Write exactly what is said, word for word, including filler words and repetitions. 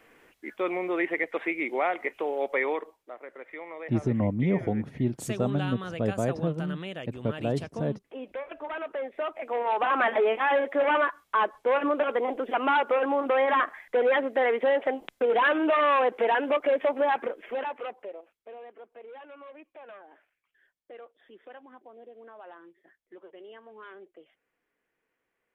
Y todo el mundo dice que esto sigue igual, que esto o peor, la represión no deja. Diese Normierung fiel zusammen mit zwei weiteren, etwa gleichzeitig. Y todo el cubano pensó que con Obama, la llegada de Obama, a todo el mundo lo tenía entusiasmado, todo el mundo era tenía su televisión mirando, esperando que eso fuera, fuera próspero. Pero de prosperidad no hemos visto nada. Pero si fuéramos a poner en una balanza lo que teníamos antes